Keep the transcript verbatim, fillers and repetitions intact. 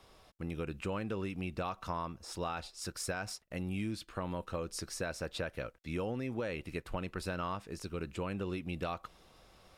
when you go to joindeleteme.com slash success and use promo code success at checkout. The only way to get twenty percent off is to go to joindeleteme.com